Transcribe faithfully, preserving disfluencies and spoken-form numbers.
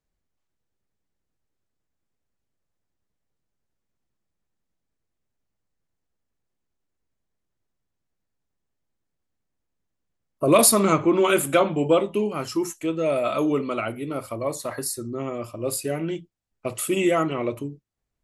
خلاص انا هكون واقف جنبه برضه، هشوف كده اول ما العجينة خلاص احس انها خلاص يعني هطفيه يعني على طول.